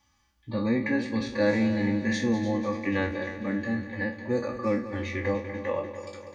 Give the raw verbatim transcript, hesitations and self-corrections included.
The waitress was carrying an impressive amount of dinnerware, but then an earthquake occurred and she dropped it all.